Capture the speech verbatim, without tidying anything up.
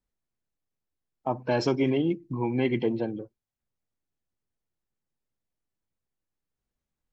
अब पैसों की नहीं, घूमने की टेंशन लो।